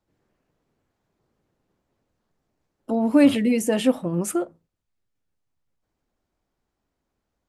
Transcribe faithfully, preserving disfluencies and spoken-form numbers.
不会是绿色，是红色。